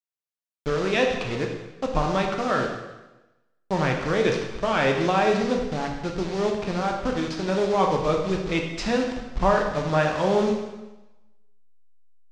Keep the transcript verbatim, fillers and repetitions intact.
thoroughly educated upon my card. For my greatest pride lies in the fact that the world cannot produce another Wogglebug with a tenth part of my own